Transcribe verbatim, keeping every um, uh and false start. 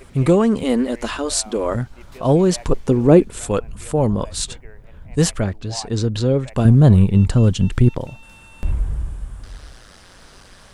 Going in at the house door, always put the right foot foremost. This practice is observed by many intelligent people.